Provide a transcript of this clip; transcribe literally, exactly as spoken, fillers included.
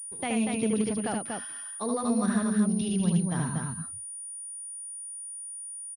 Dan kita boleh cakap Allah memahami diri wanita.